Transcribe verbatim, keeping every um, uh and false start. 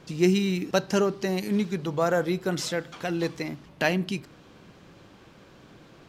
यही पत्थर होते हैं, इन्हीं की दोबारा रिकंस्ट्रक्ट कर लेते हैं। टाइम की